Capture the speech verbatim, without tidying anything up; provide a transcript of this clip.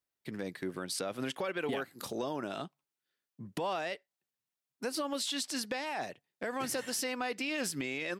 in Vancouver and stuff. And there's quite a bit of yeah. work in Kelowna, but that's almost just as bad. Everyone's had the same idea as me. And